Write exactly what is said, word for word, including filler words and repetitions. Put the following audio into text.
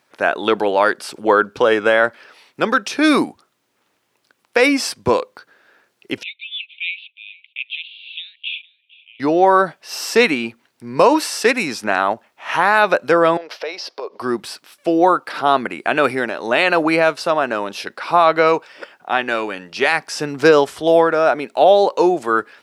that liberal arts wordplay there. Number two, Facebook. If you go on Facebook and just search your city, most cities now have their own Facebook groups for comedy. I know here in Atlanta we have some. I know in Chicago. I know in Jacksonville, Florida. I mean, all over